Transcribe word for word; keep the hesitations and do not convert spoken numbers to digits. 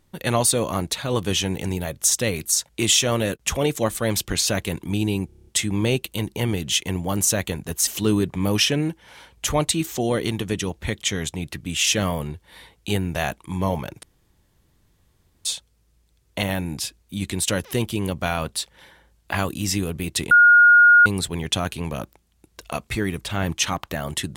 and also on television in the United States, is shown at twenty-four frames per second, meaning to make an image in one second that's fluid motion, twenty-four individual pictures need to be shown in that moment. And you can start thinking about how easy it would be to things when you're talking about a period of time chopped down to